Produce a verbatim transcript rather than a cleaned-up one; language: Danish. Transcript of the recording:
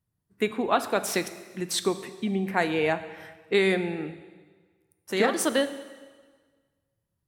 det kunne også godt sætte lidt skub i min karriere. Øhm, så Gjorde ja. det så det?